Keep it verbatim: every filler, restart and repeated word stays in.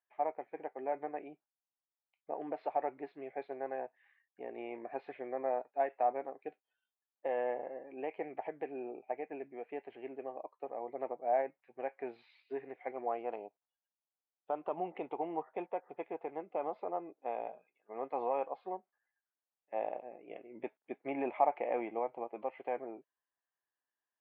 الحركة الفكرة كلها إن أنا إيه، باقوم بس أحرّك جسمي بحيث إن أنا يعني ما أحسّش إن أنا قاعد تعبان أو كده. آآ لكن باحب الحاجات اللي بيبقى فيها تشغيل دماغ أكتر، أو اللي أنا بابقى قاعد مركّز ذهني في حاجة معيّنة يعني. فأنت ممكن تكون مشكلتك في فكرة إن أنت مثلًا آآ من وأنت صغير أصلًا آآ يعني بت بتميل للحركة أوي، اللي هو أنت ما تقدرش تعمل